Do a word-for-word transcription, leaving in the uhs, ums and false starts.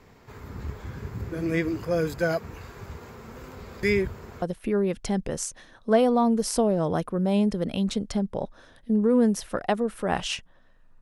then leave them closed up. The The fury of tempests lay along the soil like remains of an ancient temple, in ruins forever fresh.